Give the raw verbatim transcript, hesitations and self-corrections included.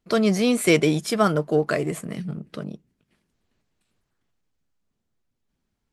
当に人生で一番の後悔ですね、本当に。